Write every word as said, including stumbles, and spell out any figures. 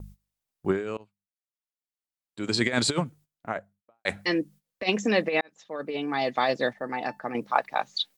we'll do this again soon. All right. Bye. And thanks in advance for being my advisor for my upcoming podcast.